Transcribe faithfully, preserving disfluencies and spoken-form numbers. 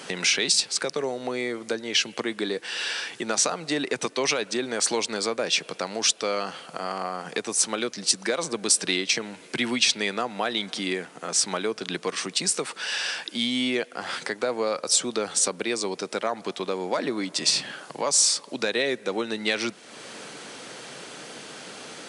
эм шесть, с которого мы в дальнейшем прыгали. И на самом деле это тоже отдельная сложная задача, потому что э, этот самолет летит гораздо быстрее, чем привычные нам маленькие э, самолеты для парашютистов. И э, когда вы отсюда с обреза вот этой рампы туда вываливаетесь, вас ударяет довольно неожиданно.